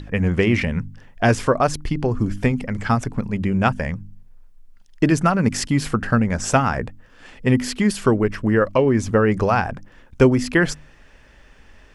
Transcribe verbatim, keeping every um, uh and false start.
an evasion. As for us people who think and consequently do nothing, it is not an excuse for turning aside, an excuse for which we are always very glad, though we scarcely